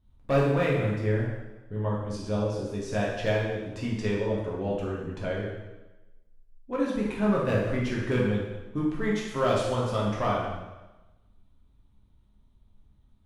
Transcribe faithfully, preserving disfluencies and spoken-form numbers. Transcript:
"By the way, my dear," remarked Missus Ellis as they sat chatting at the tea-table after Walter had retired, "what has become of that preacher Goodman, who preached for us once on trial?"